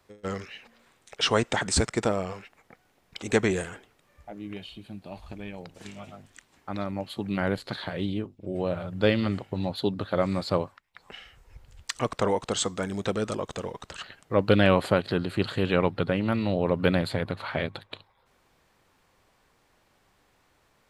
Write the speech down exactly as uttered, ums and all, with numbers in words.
شوية تحديثات كده إيجابية يعني. حبيبي يا شريف، انت اخ ليا والله. انا انا مبسوط بمعرفتك حقيقي، ودايما بكون مبسوط بكلامنا سوا. أكتر وأكتر صدقني، متبادل أكتر وأكتر. ربنا يوفقك للي فيه الخير يا رب دايما، وربنا يسعدك في حياتك.